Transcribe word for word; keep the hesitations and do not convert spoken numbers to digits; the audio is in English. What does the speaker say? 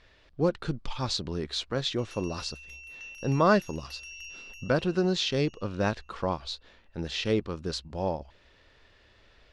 What could possibly express your philosophy and my philosophy better than the shape of that cross and the shape of this ball?